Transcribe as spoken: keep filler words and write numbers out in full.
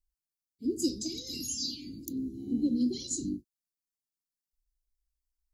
很简单啊，不过没关系。